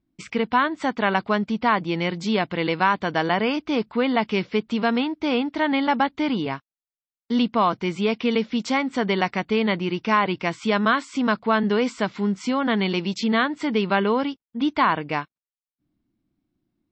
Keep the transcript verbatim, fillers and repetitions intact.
Discrepanza tra la quantità di energia prelevata dalla rete e quella che effettivamente entra nella batteria. L'ipotesi è che l'efficienza della catena di ricarica sia massima quando essa funziona nelle vicinanze dei valori di targa.